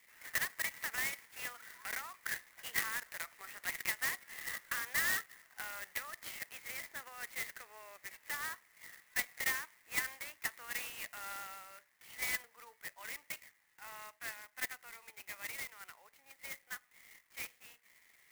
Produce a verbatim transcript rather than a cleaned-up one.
Она представляет стиль рок и хард-рок, можно так сказать. Она э, дочь известного чешского певца Petra Jandy, который э, член группы Olympic, э, про, про которую мы не говорили, но она очень известна в Чехии.